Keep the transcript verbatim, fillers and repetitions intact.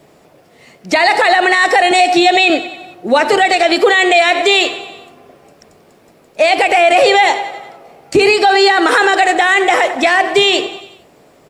ජල කළමනාකරණය කියමින් වතුර ටික විකුණන්න යද්දී ඒකට එරෙහිව කිරිගොවියා මහමගට දාන්න යද්දී